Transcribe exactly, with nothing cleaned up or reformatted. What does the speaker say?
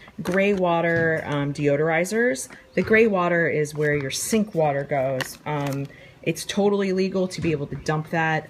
gray water um, deodorizers. The gray water is where your sink water goes. Um, it's totally legal to be able to dump that